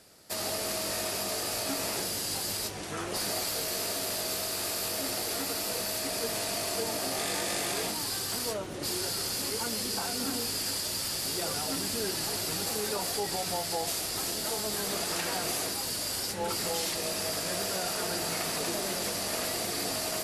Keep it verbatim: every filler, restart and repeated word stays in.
一样啊，我们是，我们是用波波摸摸，波波摸摸怎么样？波波摸摸，那个他们。